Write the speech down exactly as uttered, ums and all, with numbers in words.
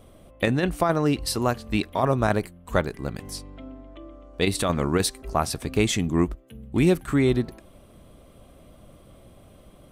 And then finally, select the automatic credit limits. Based on the risk classification group, we have created